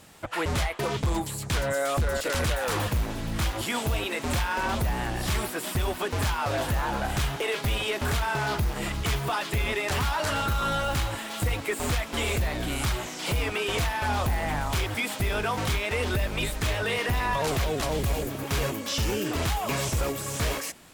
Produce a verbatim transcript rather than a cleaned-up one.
with that caboose, girl. Check it out. You ain't a dime, use a silver dollar. It'd be a crime if I didn't holler. Take a second, hear me out. If you still don't get it, let me spell it out. Oh, oh, oh, O M G, you're so sexy.